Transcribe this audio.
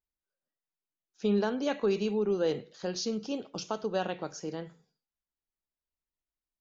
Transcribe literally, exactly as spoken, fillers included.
Finlandiako hiriburu den Helsinkin ospatu beharrekoak ziren.